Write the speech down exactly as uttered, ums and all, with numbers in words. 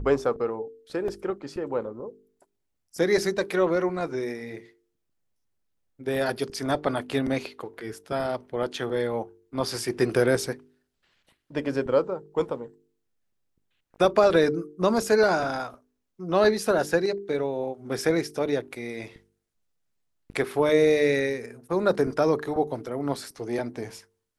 vergüenza, pero series creo que sí hay buenas, ¿no? Series, ahorita quiero ver una de de Ayotzinapa aquí en México, que está por H B O. No sé si te interese. ¿De qué se trata? Cuéntame. Está padre, no me sé la, no he visto la serie, pero me sé la historia que, que fue, fue un atentado que hubo contra unos estudiantes.